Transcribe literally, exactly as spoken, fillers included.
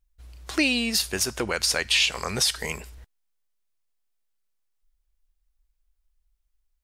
please visit the website shown on the screen.